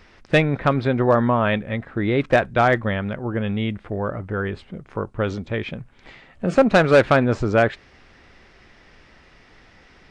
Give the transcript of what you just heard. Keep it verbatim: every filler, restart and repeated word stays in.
thing comes into our mind and create that diagram that we're going to need for a various for a presentation. And sometimes I find this is actually